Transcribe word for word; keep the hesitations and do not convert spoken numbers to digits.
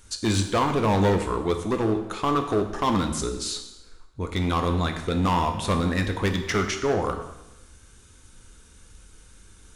is dotted all over with little conical prominences, looking not unlike the knobs on an antiquated church door.